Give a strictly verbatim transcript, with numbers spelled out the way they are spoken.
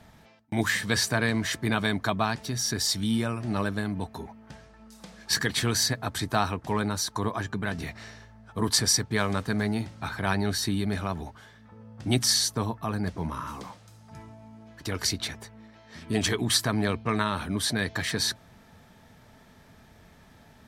Muž ve starém špinavém kabátě se svíjel na levém boku. Skrčil se a přitáhl kolena skoro až k bradě. Ruce se pěl na temeni a chránil si jimi hlavu. Nic z toho ale nepomáhalo. Chtěl křičet, jenže ústa měl plná hnusné kaše z